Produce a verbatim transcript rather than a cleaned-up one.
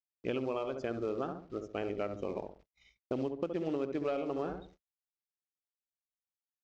எலும்புகளால் சேர்ந்தது தான் இந்த ஸ்பைனல் கார்டுன்னு சொல்கிறோம். இந்த முப்பத்தி மூணு வெர்டிபிரால நம்ம